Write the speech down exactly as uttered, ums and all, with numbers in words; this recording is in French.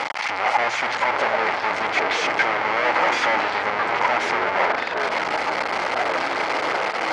Ils ont ensuite entamé des études supérieures afin de devenir enseignants.